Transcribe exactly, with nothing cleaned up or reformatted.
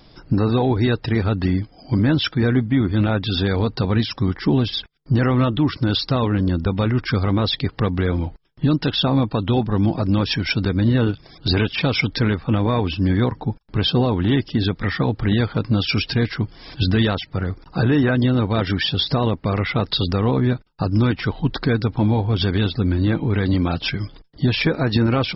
надо я три годы. У Менску я любіў Геннадзя за яго таварыскую чуласць, нераўнадушнае стаўленне да балючых грамадскіх праблемаў. Ён таксама па-добраму адносіўся да мяне, зрэд часу тэлефанаваў з Нью-Йорку, прысылаў лекі і запрашаў прыехаць на сустрэчу з дыяспарай. Але я не наважыўся стала пагаршацца здароўя, аднойчы хуткая дапамога завезла мяне ў рэанімацыю. Яшчэ адзін раз